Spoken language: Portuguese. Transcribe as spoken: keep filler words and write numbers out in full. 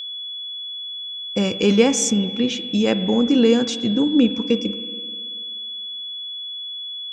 É, ele é simples e é bom de ler antes de dormir, porque tipo,